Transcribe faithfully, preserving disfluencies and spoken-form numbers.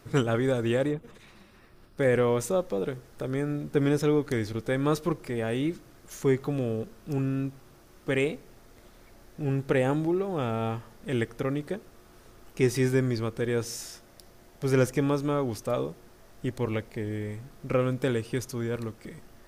la vida diaria. Pero estaba padre. También, también es algo que disfruté más porque ahí fue como un pre, un preámbulo a electrónica, que sí es de mis materias, pues de las que más me ha gustado y por la que realmente elegí estudiar lo que,